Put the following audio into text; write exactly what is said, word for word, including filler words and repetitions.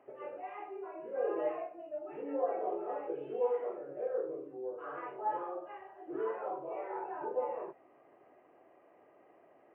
I got you. Are you trying to ask me the window or you want to You work on your hair is what you work on. I, well, uh, I don't care about that.